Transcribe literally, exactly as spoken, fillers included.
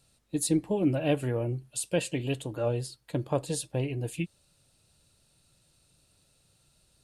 It's important that everyone, especially little guys, can participate in the future.